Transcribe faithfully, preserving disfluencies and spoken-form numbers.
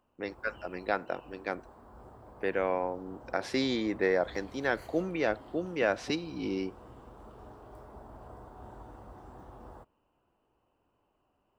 Me encanta, me encanta, me encanta. Pero mm, así de Argentina, cumbia, cumbia, así.